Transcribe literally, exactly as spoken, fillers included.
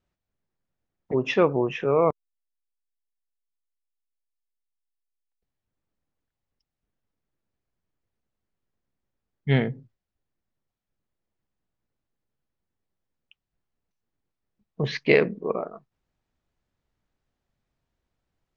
पूछो पूछो। हम्म। उसके बाद-